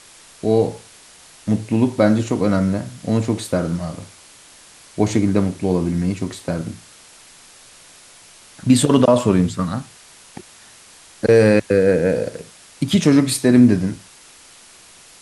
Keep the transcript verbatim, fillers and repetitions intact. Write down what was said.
O mutluluk bence çok önemli. Onu çok isterdim abi. O şekilde mutlu olabilmeyi çok isterdim. Bir soru daha sorayım sana. Ee, iki çocuk isterim dedin.